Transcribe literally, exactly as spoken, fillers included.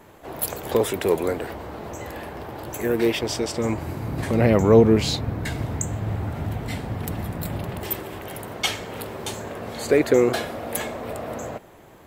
closer to a blender. Irrigation system. When I have rotors. Stay tuned.